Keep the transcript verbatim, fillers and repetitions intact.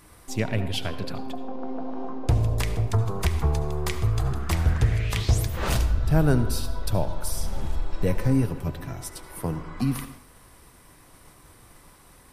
dass ihr eingeschaltet habt. Talent Talks, der Karriere-Podcast von Yves